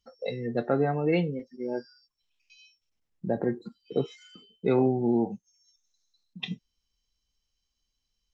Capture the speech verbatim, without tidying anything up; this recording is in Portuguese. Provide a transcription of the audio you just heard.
É, dá pra ganhar uma graninha, tá ligado? Dá pra. Eu, eu